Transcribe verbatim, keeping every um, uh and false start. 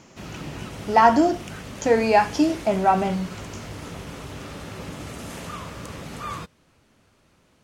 Ladoo, teriyaki, and ramen.